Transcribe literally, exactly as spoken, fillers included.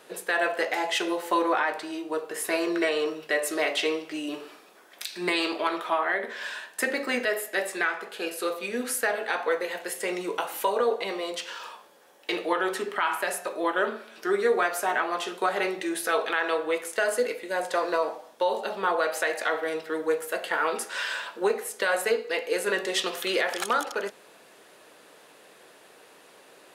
instead of the actual photo I D with the same name that's matching the name on card. Typically that's that's not the case. So if you set it up where they have to send you a photo image in order to process the order through your website, I want you to go ahead and do so. And I know Wix does it. If you guys don't know, both of my websites are ran through Wix accounts. Wix does it. It is an additional fee every month, but it's